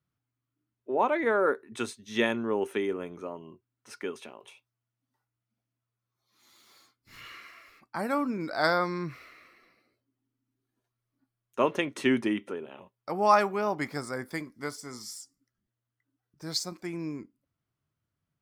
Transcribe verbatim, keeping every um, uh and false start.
what are your just general feelings on the skills challenge? I don't um don't think too deeply now. Well, I will, because I think this is there's something